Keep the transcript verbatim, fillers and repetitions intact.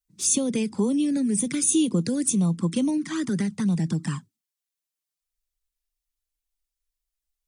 希少で購入の難しいご当地のポケモンカードだったのだとか。